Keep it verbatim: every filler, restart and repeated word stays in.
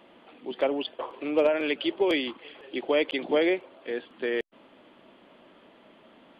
buscar, buscar un lugar en el equipo y, y juegue quien juegue. Este